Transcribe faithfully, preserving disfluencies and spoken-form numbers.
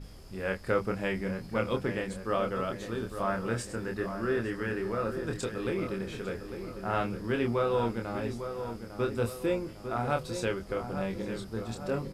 Yeah, Copenhagen went up against Braga actually, the finalists, and they did really, really well. I think they took the lead initially, and really well organised. But the thing I have to say with Copenhagen is they just don't